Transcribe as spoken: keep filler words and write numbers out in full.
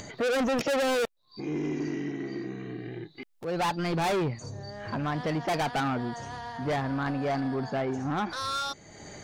कोई बात नहीं भाई, हनुमान चालीसा गाता हूँ अभी। जय हनुमान ज्ञान गुण साई। हाँ